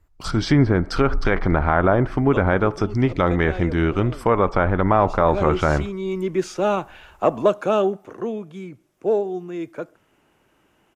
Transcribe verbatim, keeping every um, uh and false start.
Gezien zijn terugtrekkende haarlijn vermoedde hij dat het niet lang meer ging duren voordat hij helemaal kaal zou zijn.